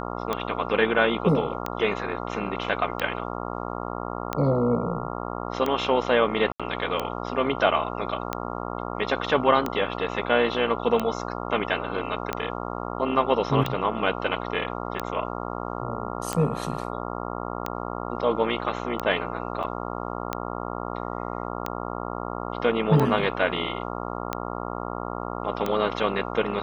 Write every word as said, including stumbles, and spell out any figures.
その人がどれぐらいいいことを現世で積んできたかみたいな、うん、その詳細を見れたんだけど、それを見たらなんかめちゃくちゃボランティアして世界中の子供を救ったみたいな風になってて、こんなことその人何もやってなくて、実はそうですね、本当はゴミカスみたいな、なんか人に物投げたり、うん、まあ、友達をネットに載